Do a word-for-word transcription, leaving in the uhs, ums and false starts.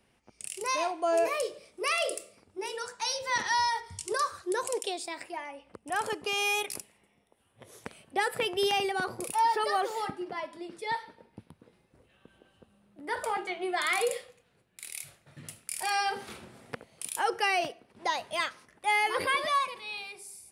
Nee, nee, nee. Nee, nog even. Uh, nog, nog een keer zeg jij. Nog een keer. Dat ging niet helemaal goed. Uh, Zoals... Dat hoort niet bij het liedje. Dat hoort er niet bij. Uh, Oké. Okay. Nee, ja. Uh, we gaan weer.